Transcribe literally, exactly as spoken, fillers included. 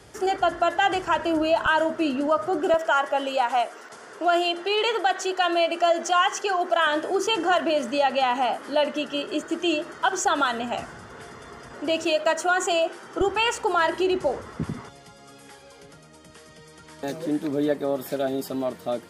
ने तत्परता दिखाते हुए आरोपी युवक को गिरफ्तार कर लिया है। वहीं पीड़ित बच्ची का मेडिकल जांच के उपरांत उसे घर भेज दिया गया है। लड़की की स्थिति अब सामान्य है। देखिए कछवा से रुपेश कुमार की रिपोर्ट। चिंटू भैया की ओर से रही समर्थक